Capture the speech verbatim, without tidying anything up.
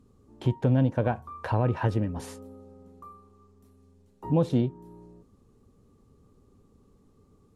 きっと何かが変わり始めます。もし